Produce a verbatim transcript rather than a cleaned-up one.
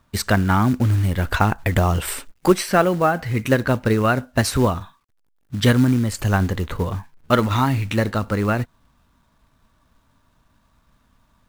इसका नाम उन्होंने रखा एडोल्फ। कुछ सालों बाद हिटलर का परिवार पेशवा जर्मनी में स्थलांतरित हुआ और वहां हिटलर का परिवार